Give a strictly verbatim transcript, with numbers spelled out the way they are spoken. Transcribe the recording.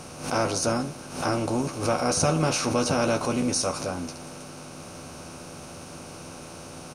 ارزن، انگور و عسل مشروبات الکلی میساختند.